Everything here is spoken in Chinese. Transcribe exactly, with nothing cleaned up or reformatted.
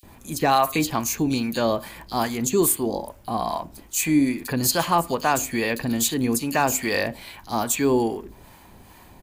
一家非常出名的啊、呃、研究所啊、呃，去可能是哈佛大学，可能是牛津大学啊、呃，就